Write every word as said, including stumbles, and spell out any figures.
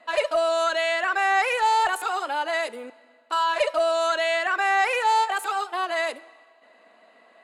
Ai ore ra me ora sono le din. Ai ore ra me ora sono le din.